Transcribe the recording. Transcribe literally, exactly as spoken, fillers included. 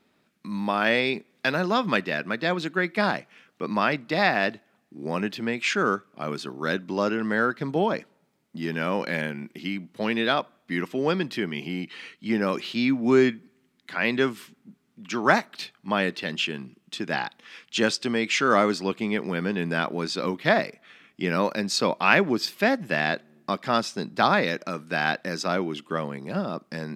my, and I love my dad. My dad was a great guy, but my dad wanted to make sure I was a red-blooded American boy, you know, and he pointed out beautiful women to me. He, you know, he would kind of direct my attention to that just to make sure I was looking at women and that was okay, you know, and so I was fed that, a constant diet of that as I was growing up, and